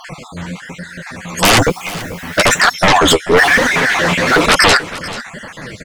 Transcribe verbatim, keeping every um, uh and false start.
Hours of work.